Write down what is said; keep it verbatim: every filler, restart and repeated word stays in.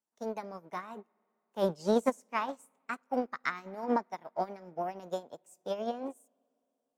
Kingdom of God, kay Jesus Christ, at kung paano magkaroon ng born-again experience,